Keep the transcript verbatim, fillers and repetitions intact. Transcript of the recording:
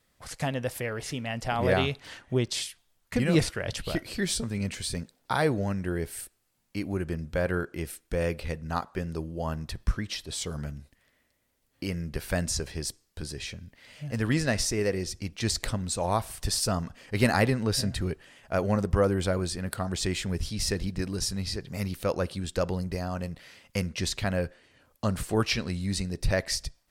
with kind of the Pharisee mentality, yeah. which could you know, be a stretch. But here's something interesting. I wonder if it would have been better if Begg had not been the one to preach the sermon in defense of his position. Yeah. And the reason I say that is it just comes off to some, again, I didn't listen yeah. to it. Uh, one of the brothers I was in a conversation with, he said he did listen. He said, man, he felt like he was doubling down and, and just kind of unfortunately using the text